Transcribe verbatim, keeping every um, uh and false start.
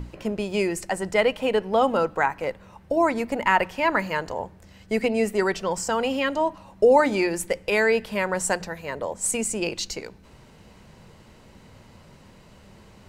It can be used as a dedicated low mode bracket, or you can add a camera handle. You can use the original Sony handle or use the Arri Camera Center handle, C C H two.